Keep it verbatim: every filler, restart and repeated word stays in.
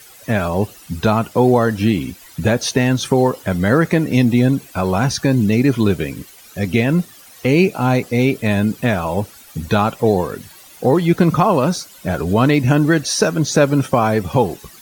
L dot org. That stands for American Indian Alaska Native Living. Again, A I A N L dot org. Or you can call us at one eight hundred seven seven five HOPE.